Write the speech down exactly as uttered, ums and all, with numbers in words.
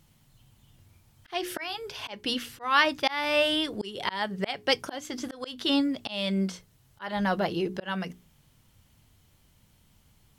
Hey friend, happy Friday. We are that bit closer to the weekend, and I don't know about you, but I'm